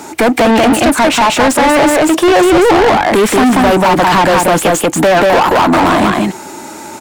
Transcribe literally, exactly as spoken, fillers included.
good thing Instacart shoppers are as picky as you are. They find rival avocados like it's their guac on the line.